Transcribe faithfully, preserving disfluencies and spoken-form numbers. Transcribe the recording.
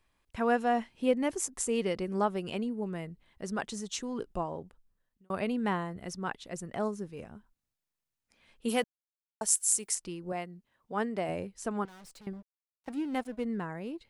However, he had never succeeded in loving any woman as much as a tulip bulb, nor any man as much as an Elzevir. He had passed sixty when, one day, someone asked him, "Have you never been married?"